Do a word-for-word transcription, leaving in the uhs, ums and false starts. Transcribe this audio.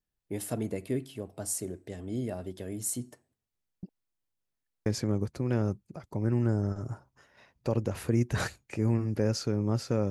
Une famille d'accueil qui ont passé le permis avec réussite. Que si me acostumbre a, a comer una torta frita, que es un pedazo de masa